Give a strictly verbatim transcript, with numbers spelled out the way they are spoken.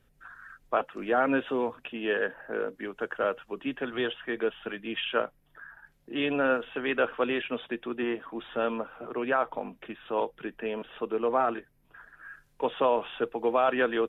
patru Janezu, ki je bil takrat voditelj verskega središča, in seveda hvaležnosti tudi vsem rojakom, ki so pri tem sodelovali. Ko so se pogovarjali o